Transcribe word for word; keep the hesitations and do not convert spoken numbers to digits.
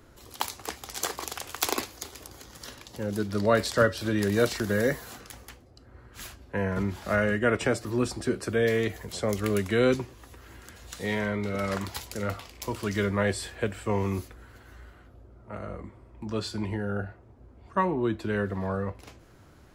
You know, I did the White Stripes video yesterday, and I got a chance to listen to it today. It sounds really good, and um, I'm gonna hopefully get a nice headphone uh, listen here, probably today or tomorrow.